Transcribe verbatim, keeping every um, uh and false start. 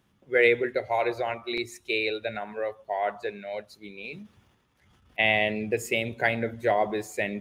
we're able to horizontally scale the number of pods and nodes we need. And the same kind of job is sent